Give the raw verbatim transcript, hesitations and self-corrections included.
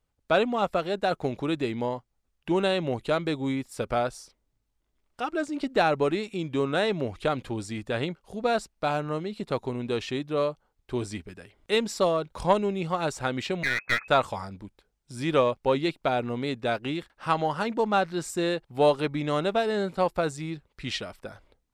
برای موفقیت در کنکور دیما دو نه محکم بگویید. سپس قبل از اینکه درباره این دو نه محکم توضیح دهیم، خوب است برنامه‌ای که تاکنون داشتید را توضیح بدهیم. امسال کانونی ها از همیشه محقق‌تر خواهند بود، زیرا با یک برنامه دقیق هماهنگ با مدرسه واقع بینانه و انعطاف پذیر پیش رفتند.